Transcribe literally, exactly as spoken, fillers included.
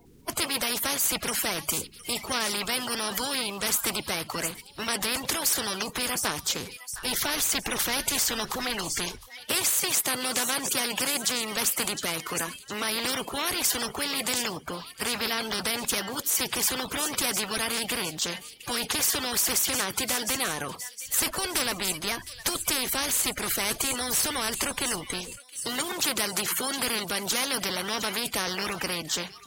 Proteggetemi dai falsi profeti, i quali vengono a voi in veste di pecore, ma dentro sono lupi rapaci. I falsi profeti sono come lupi. Essi stanno davanti al gregge in veste di pecora, ma i loro cuori sono quelli del lupo, rivelando denti aguzzi che sono pronti a divorare il gregge, poiché sono ossessionati dal denaro. Secondo la Bibbia, tutti i falsi profeti non sono altro che lupi. Lungi dal diffondere il Vangelo della nuova vita al loro gregge,